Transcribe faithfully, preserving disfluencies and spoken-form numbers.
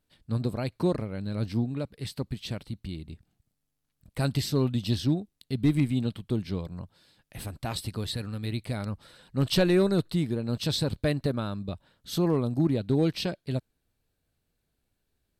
Non dovrai correre nella giungla e stropicciarti i piedi. Canti solo di Gesù e bevi vino tutto il giorno. È fantastico essere un americano. Non c'è leone o tigre, non c'è serpente e mamba, solo l'anguria dolce e la